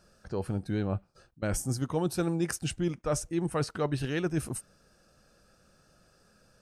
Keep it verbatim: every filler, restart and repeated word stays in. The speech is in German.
der offenen Tür immer meistens. Wir kommen zu einem nächsten Spiel, das ebenfalls, glaube ich, relativ